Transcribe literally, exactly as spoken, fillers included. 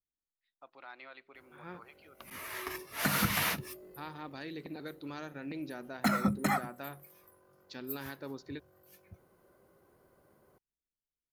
अब पुरानी वाली पूरी हाँ लोहे की होती है। हाँ हाँ भाई, लेकिन अगर तुम्हारा रनिंग ज़्यादा है, अगर तुम्हें ज़्यादा चलना है, तब उसके लिए